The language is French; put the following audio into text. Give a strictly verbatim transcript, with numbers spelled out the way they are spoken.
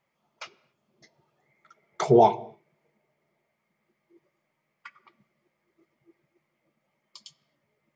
trois.